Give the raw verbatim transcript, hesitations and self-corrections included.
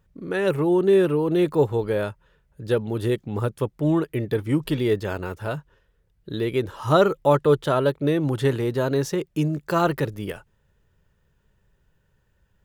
मैं रोने रोने को हो गया जब मुझे एक महत्वपूर्ण इंटरव्यू के लिए जाना था, लेकिन हर ऑटो चालक ने मुझे ले जाने से इनकार कर दिया।